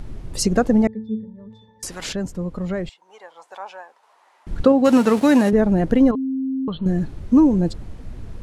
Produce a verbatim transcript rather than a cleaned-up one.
Всегда-то меня какие-то мелкие совершенства в окружающем мире раздражают. Кто угодно другой, наверное, принял должное. Ну, значит,